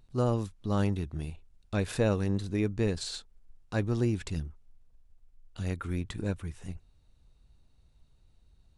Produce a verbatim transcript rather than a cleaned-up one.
Love blinded me. I fell into the abyss. I believed him. I agreed to everything.